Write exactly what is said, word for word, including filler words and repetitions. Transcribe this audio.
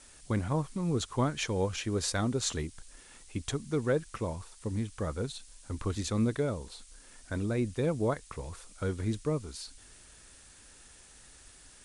When Hoffmann was quite sure she was sound asleep, he took the red cloth from his brothers and put it on the girls, and laid their white cloth over his brothers.